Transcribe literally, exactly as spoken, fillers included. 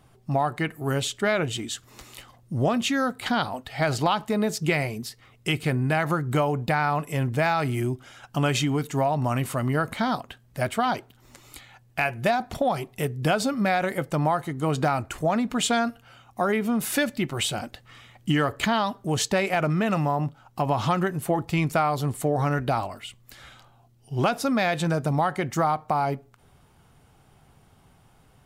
market risk strategies. Once your account has locked in its gains, it can never go down in value unless you withdraw money from your account. That's right. At that point, it doesn't matter if the market goes down twenty percent or even fifty percent. Your account will stay at a minimum of one hundred fourteen thousand four hundred dollars. Let's imagine that the market dropped by